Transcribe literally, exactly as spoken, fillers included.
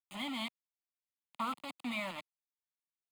Limit perfect marriage.